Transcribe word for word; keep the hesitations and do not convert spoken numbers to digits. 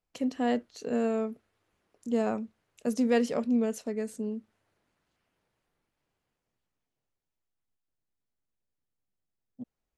Kindheit, äh, ja, also die werde ich auch niemals vergessen.